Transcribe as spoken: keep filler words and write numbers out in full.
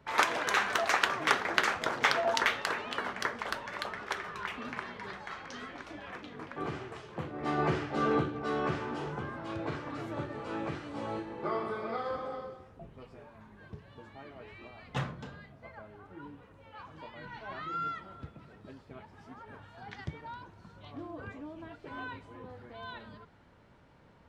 No, do you know my friend used to live there?